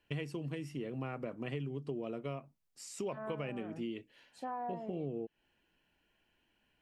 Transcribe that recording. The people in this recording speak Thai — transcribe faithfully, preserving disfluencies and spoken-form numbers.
ไม่ให้ซุ่มให้เสียงมาแบบไม่ให้รู้ตัวแล้วก็สวอ่บเข้าไปหนึ่งาทีใชโอ้โห่